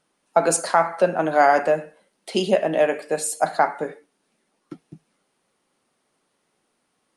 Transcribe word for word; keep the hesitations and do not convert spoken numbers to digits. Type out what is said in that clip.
agus captaen an gharda tithe an oireachtas a cheapadh.